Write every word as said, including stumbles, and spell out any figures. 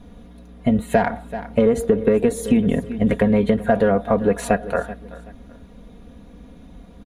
In fact, it is the biggest union in the Canadian federal public sector.